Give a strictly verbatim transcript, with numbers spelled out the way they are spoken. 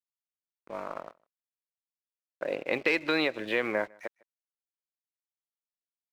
ما... إيه، انت ايه الدنيا في الجيم يعني؟